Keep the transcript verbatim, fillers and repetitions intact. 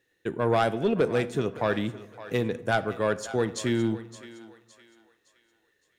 arrive a little bit late to the party in that regard, scoring two